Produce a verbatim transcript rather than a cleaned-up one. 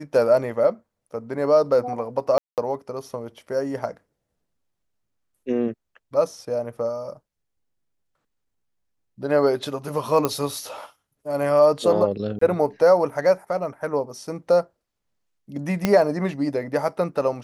انت انهي فاهم. فالدنيا بقى بقت ملخبطه اكتر واكتر، اصلا ما بقتش فيها اي حاجه. امم. بس يعني ف الدنيا ما بقتش لطيفه خالص يا اسطى. يعني ها ان شاء اه الله والله. ترم وبتاع والحاجات فعلا حلوه، بس انت دي دي يعني دي مش بايدك دي، حتى انت لو